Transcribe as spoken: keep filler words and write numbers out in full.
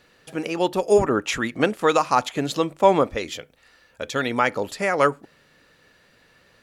has been able to order treatment for the Hodgkin's lymphoma patient. Attorney Michael Taylor